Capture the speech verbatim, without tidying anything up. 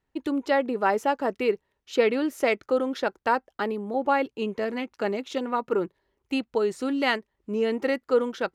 तुमी तुमच्या डिव्हाइसा खातीर शॅड्यूल सेट करूंक शकतात आनी मोबायल इंटरनेट कनेक्शन वापरून ती पयसुल्ल्यान नियंत्रीत करूंक शकतात.